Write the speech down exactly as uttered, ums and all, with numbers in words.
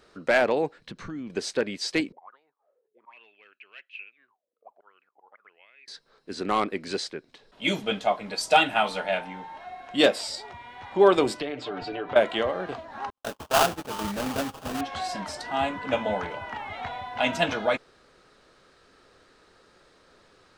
battle to prove the steady state model, model where direction, upward or otherwise, is non-existent. You've been talking to Steinhauser, have you? Yes. Who are those dancers in your backyard? A tribe that we've known unpunished since time immemorial. I intend to write